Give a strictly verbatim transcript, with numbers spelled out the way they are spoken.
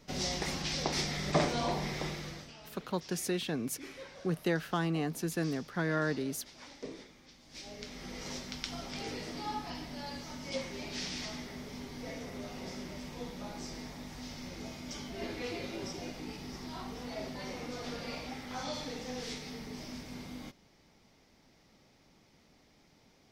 Difficult decisions with their finances and their priorities.